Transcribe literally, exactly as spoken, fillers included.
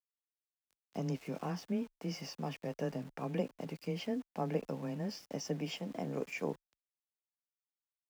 and if you ask me, this is much better than public education, public awareness, exhibition and roadshow.